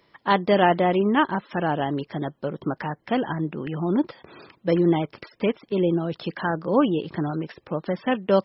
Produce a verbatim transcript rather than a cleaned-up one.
አደራዳሪና አፈራራሚ ከነበሩት መካከል አንዱ የሆኑት በዩናይትድ ስቴትስ ኢሊኖይ ቺካጎ የኢኮኖሚክስ ፕሮፌሰር ዶክ